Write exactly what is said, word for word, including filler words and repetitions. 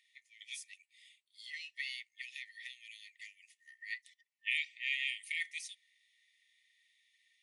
If you're listening, you'll be, you'll have your helmet on going for it, right? Yeah, yeah, yeah. In fact, this will